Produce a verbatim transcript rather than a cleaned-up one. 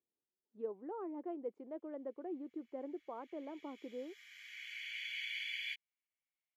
எவ்வளோ அழகா இந்த சின்ன குழந்தை கூட யூடியூப் திறந்து பாட்டெல்லாம் பாக்குது.